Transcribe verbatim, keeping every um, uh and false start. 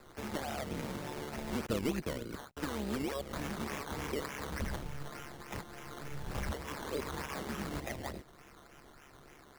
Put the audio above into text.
Torritos.